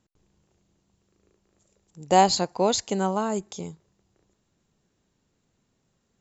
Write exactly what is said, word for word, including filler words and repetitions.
даша кошкина лайки